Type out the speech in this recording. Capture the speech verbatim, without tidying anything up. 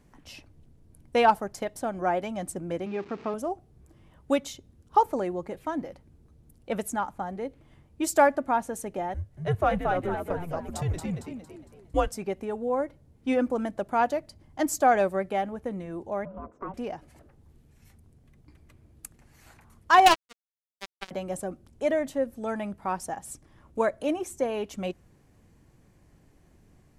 They offer tips on writing and submitting your proposal, which hopefully will get funded. If it's not funded, you start the process again and find another funding opportunity. Once you get the award, you implement the project and start over again with a new or idea. I offer writing as an iterative learning process where any stage may